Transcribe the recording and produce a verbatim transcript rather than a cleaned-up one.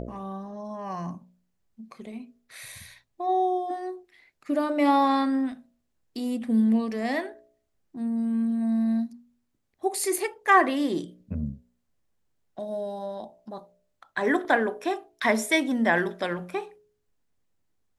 아, 그래? 어, 그러면 이 동물은, 음, 혹시 색깔이, 음. 어, 막, 알록달록해? 갈색인데 알록달록해?